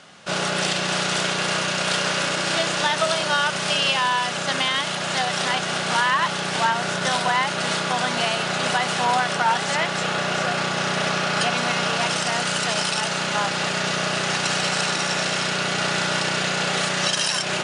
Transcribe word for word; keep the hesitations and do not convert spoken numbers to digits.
Just leveling off the uh, cement so it's nice and flat while it's still wet. Just pulling a two by four across it. Getting rid of the excess so it's nice and level.